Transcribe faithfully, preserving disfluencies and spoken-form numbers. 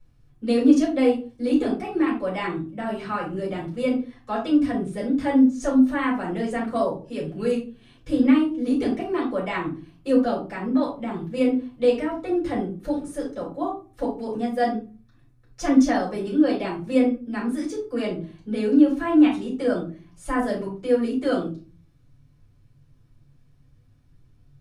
Nếu như trước đây, lý tưởng cách mạng của Đảng đòi hỏi người đảng viên có tinh thần dấn thân, xông pha vào nơi gian khổ, hiểm nguy, thì nay lý tưởng cách mạng của Đảng yêu cầu cán bộ đảng viên đề cao tinh thần phụng sự Tổ quốc, phục vụ nhân dân. Trăn trở về những người đảng viên nắm giữ chức quyền nếu như phai nhạt lý tưởng, xa rời mục tiêu lý tưởng